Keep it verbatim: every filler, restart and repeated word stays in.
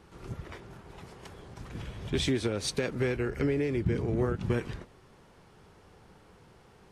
Just use a step bit, or I mean any bit will work, but